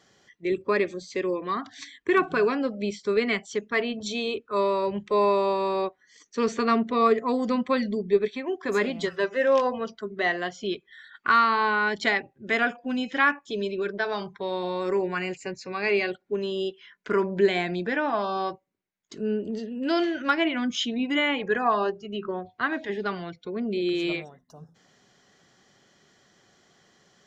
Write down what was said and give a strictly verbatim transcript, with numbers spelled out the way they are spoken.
del cuore fosse Roma, però poi quando ho visto Venezia e Parigi ho un po', sono stata un po', ho avuto un po' il dubbio, perché comunque Sì. Parigi è davvero molto bella, sì. Ah, cioè, per alcuni tratti mi ricordava un po' Roma, nel senso magari alcuni problemi, però mm, non- magari non ci vivrei, però ti dico, a me è piaciuta molto, Piaciuta quindi molto.